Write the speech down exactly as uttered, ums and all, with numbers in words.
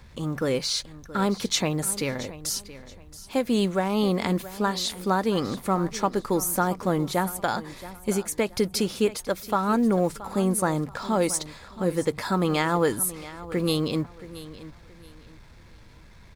English. I'm Katrina Stewart. Heavy rain and flash flooding from tropical cyclone Jasper is expected to hit the far north Queensland coast over the coming hours, bringing in